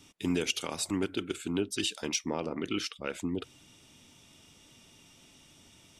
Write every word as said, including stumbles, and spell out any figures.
In der Straßenmitte befindet sich ein schmaler Mittelstreifen mit